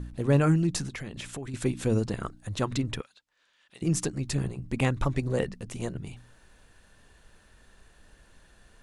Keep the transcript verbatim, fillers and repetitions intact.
They ran only to the trench forty feet further down and jumped into it, and instantly turning, began pumping lead at the enemy.